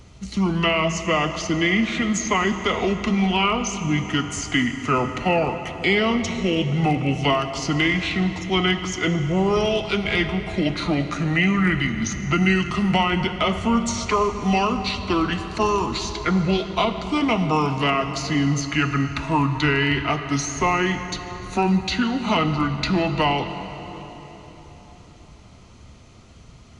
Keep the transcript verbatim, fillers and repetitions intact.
through mass vaccination site that opened last week at State Fair Park and hold mobile vaccination clinics in rural and agricultural communities. The new combined efforts start March thirty-first and will up the number of vaccines given per day at the site from two hundred to about